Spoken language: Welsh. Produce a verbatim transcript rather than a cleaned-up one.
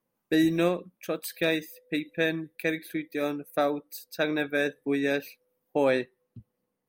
Beuno, Trotskiaeth, Peipen, Cerrig Llwydion, Ffawt, Tangnefedd, Fwyell, Hoe.